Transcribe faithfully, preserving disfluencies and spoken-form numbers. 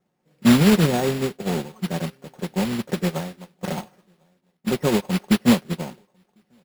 Не реальный олух, даром что кругом не пробиваемых прав. Быть олухом включено в его.